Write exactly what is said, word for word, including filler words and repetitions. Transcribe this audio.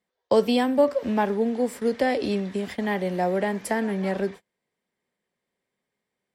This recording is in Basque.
Odhiambok marbungu fruta indigenaren laborantzan oinarritua du.